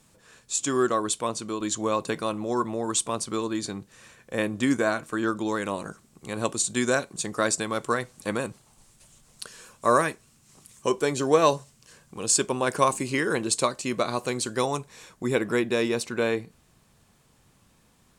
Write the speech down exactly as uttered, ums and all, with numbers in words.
steward our responsibilities well, take on more and more responsibilities, and, and do that for your glory and honor. And help us to do that. It's in Christ's name I pray. Amen. All right. Hope things are well. I'm going to sip on my coffee here and just talk to you about how things are going. We had a great day yesterday.